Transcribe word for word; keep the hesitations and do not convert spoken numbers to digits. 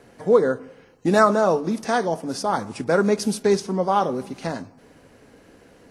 Hoyer, you now know, leave tag off on the side, but you better make some space for Movado if you can.